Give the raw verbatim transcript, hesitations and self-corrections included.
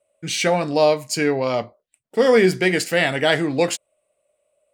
showing love to uh, clearly his biggest fan, a guy who looks